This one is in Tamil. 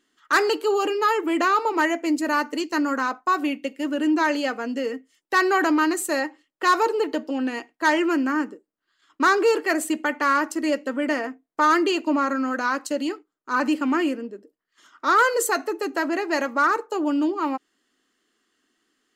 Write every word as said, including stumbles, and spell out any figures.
அன்னைக்கு ஒரு நாள் விடாம மழை பெஞ்ச ராத்திரி தன்னோட அப்பா வீட்டுக்கு விருந்தாளியா வந்து தன்னோட மனச கவர்ந்துட்டு போன கள்வன் தான் அது. மங்கையர்க்கரசி பட்ட ஆச்சரியத்தை விட பாண்டியகுமாரனோட ஆச்சரியம் அதிகமா இருந்தது. ஆண் சத்தத்தை தவிர வேற வார்த்தை ஒன்னும் அவன்